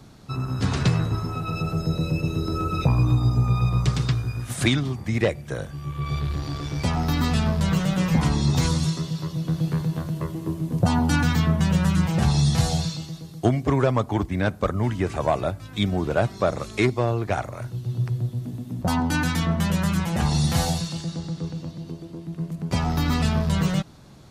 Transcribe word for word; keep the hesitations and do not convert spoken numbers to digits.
Fil directe. Un programa coordinat per Núria Zavala i moderat per Eva Algarra.